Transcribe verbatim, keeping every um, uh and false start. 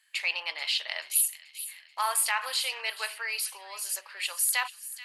training initiatives. While establishing midwifery schools is a crucial step